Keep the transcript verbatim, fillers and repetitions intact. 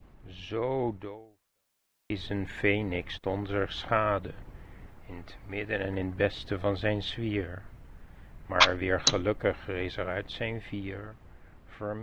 Zo doof is een Phoenix zonder schade, in het midden en in het beste van zijn zwier, maar weer gelukkiger is er uit zijn vier,